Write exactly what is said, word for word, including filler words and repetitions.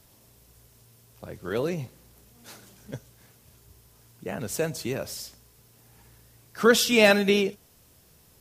Like, really? Yeah, in a sense, yes. Christianity